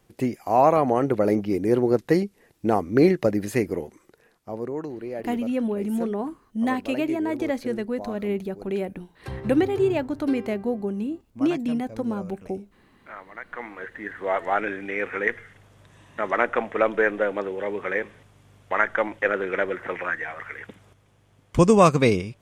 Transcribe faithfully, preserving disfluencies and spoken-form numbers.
ஆறாம் ஆண்டு வழங்கிய நேர்முகத்தை நாம் மீள் பதிவு செய்கிறோம். அவரோடு உரையாடிய mweri muno na kegeria na njira ciothe gwitwaririria kuri andu ndumiriri iria ngutumite ngunguni nie ndinatuma mbuku. வணக்கம் எஸ்டிஎஸ் வானொலி நேயர்களே, வணக்கம் புலம்பெயர்ந்த எமது உறவுகளே, வணக்கம் எனது இடவல் செல்வராஜா அவர்களே. பொதுவாகவே